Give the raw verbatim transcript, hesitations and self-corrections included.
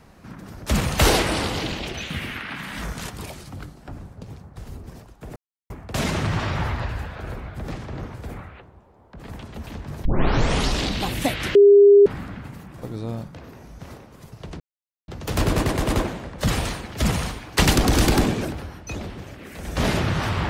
What is that?